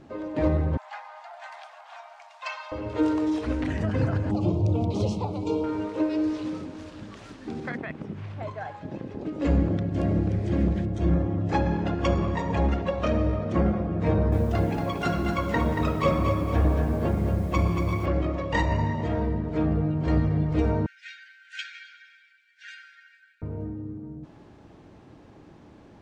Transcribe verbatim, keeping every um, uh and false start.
Perfect. Okay, good.